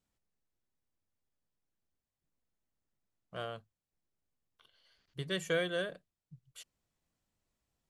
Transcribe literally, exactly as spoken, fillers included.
Evet. Bir de şöyle